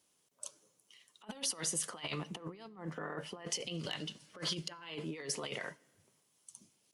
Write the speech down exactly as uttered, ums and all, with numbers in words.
Other sources claim the real murderer fled to England, where he died years later.